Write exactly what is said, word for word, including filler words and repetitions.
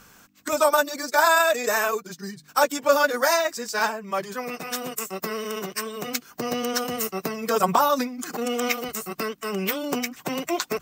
Cause all my niggas got it out the streets. I keep a hundred racks inside my jeans. Cause I'm ballin'.